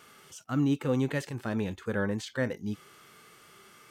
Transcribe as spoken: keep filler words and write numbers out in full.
I'm Nico, and you guys can find me on Twitter and Instagram at Nico.